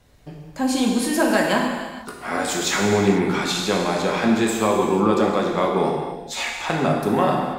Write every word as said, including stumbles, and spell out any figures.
당신이 무슨 상관이야? 아주 장모님 가시자마자 한재수하고 롤러장까지 가고 살판 났더만.